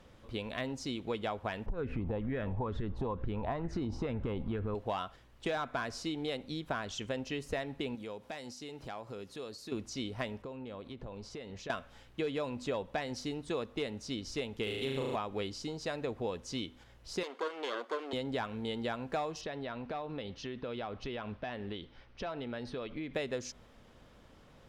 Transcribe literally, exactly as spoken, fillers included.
平安祭，为要还特许的愿，或是做平安祭献给耶和华，就要把细面依法十分之三，并由半新调和做素祭，和公牛一同献上，又用酒半新做奠祭，献给耶和华为馨香的火祭。献公牛、公绵羊、绵羊羔、山羊羔，每只都要这样办理，照你们所预备的